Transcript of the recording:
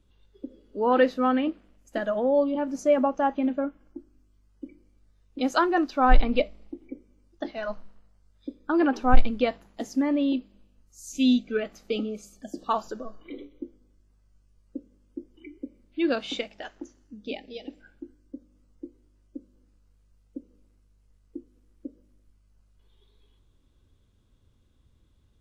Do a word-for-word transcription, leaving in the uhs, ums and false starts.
What is runny? Is that all you have to say about that, Jennifer? Yes, I'm gonna try and get... What the hell? I'm gonna try and get as many secret thingies as possible. You go check that again, Jennifer.